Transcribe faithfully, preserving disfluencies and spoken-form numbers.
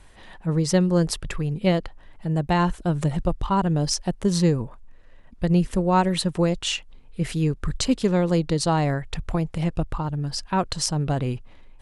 a resemblance between it and the bath of the hippopotamus at the zoo, beneath the waters of which, if you particularly desire to point the hippopotamus out to somebody,